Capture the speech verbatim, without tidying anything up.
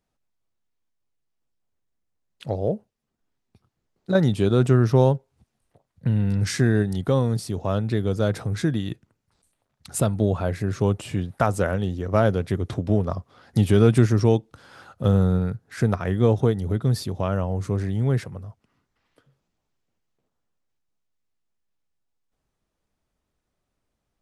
哦，那你觉得就是说，嗯，是你更喜欢这个在城市里散步，还是说去大自然里野外的这个徒步呢？你觉得就是说，嗯，是哪一个会你会更喜欢？然后说是因为什么呢？